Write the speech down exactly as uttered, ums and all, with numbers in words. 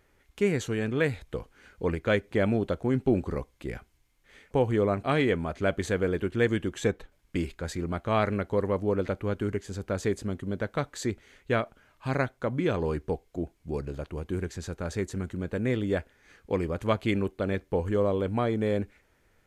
Keesojen Lehto oli kaikkea muuta kuin punkrockia. Pohjolan aiemmat läpisävelletyt levytykset Pihkasilmä Kaarnakorva vuodelta tuhatyhdeksänsataaseitsemänkymmentäkaksi ja Harakka Bialoipokku vuodelta tuhatyhdeksänsataaseitsemänkymmentäneljä olivat vakiinnuttaneet Pohjolalle maineen